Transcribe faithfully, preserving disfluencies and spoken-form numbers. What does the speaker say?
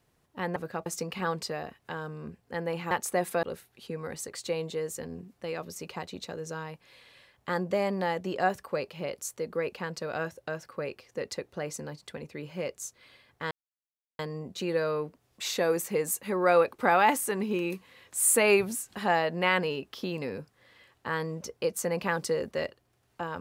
and they have a couple encounter, um, and they have, that's their first of humorous exchanges, and they obviously catch each other's eye. And then uh, the earthquake hits, the Great Kanto earth earthquake that took place in nineteen twenty-three hits, and, and Jiro shows his heroic prowess, and he saves her nanny, Kinu. And it's an encounter that